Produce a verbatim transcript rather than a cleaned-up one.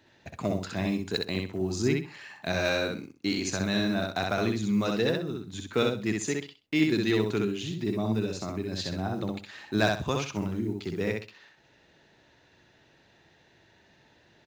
contrainte imposée. Euh, et ça mène à, à parler du modèle, du code d'éthique et de déontologie des membres de l'Assemblée nationale. Donc, l'approche qu'on a eue au Québec